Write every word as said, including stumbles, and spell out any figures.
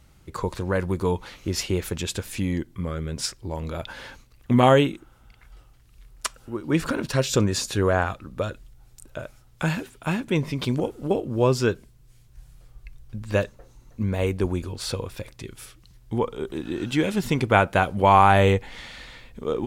Cook, the Red Wiggle, is here for just a few moments longer. Murray, we've kind of touched on this throughout, but uh, I have I have been thinking, what what was it that made the Wiggles so effective? What, do you ever think about that? Why